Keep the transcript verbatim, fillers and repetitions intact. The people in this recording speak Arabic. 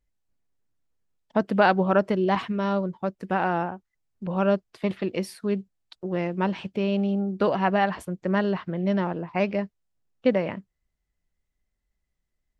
نحط بقى بهارات اللحمة، ونحط بقى بهارات فلفل اسود وملح تاني، ندوقها بقى لحسن تملح مننا ولا حاجة كده يعني.